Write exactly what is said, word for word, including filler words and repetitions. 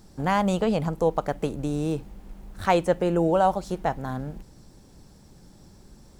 หน้านี้ก็เห็นทำตัวปกติดีใครจะไปรู้แล้วเขาคิดแบบนั้น